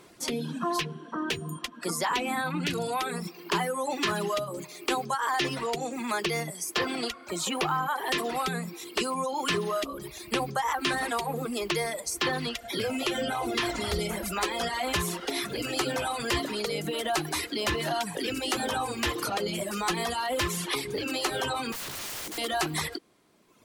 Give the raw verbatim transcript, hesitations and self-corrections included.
Cause I am the one, I rule my world. Nobody rule my destiny. Cause you are the one, you rule your world. No bad man on your destiny. Leave me alone, let me live my life. Leave me alone, let me live it up, live it up. Leave me alone, make I live my life. Leave me alone, live it up.